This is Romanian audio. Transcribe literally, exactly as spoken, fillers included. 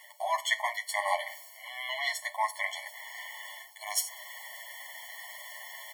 Orice condiționare nu este constrângere.